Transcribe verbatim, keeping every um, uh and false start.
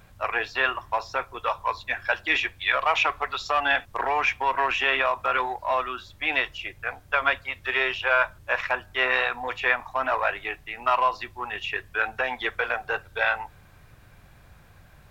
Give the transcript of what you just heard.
رزل خاصه که دخواست کن خلکش بیه راشا کردستان روش با روشه یا برو آلوز بینه چیتن دمکی دریجه خلک موچه خانه ورگردی نرازی بونه چیت بن دنگ بلندت بن